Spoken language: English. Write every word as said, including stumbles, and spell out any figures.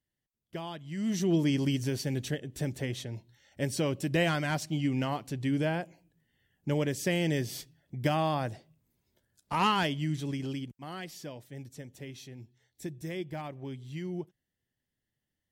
God usually leads us into tra- temptation. And so today I'm asking you not to do that. No, what it's saying is, God, I usually lead myself into temptation. Today, God, will you